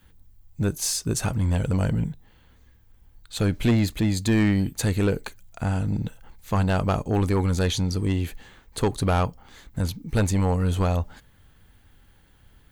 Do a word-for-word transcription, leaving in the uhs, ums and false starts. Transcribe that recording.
that's that's happening there at the moment. So please, please do take a look and find out about all of the organisations that we've talked about. There's plenty more as well.